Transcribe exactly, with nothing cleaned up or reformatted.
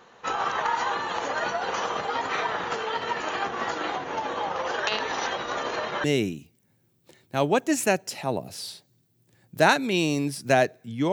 Me. Now, what does that tell us? That means that your